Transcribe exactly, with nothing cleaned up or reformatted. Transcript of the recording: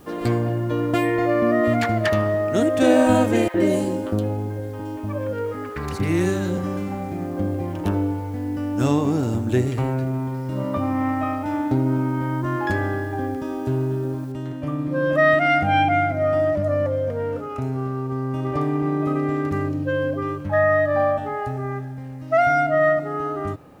Noget om lidt.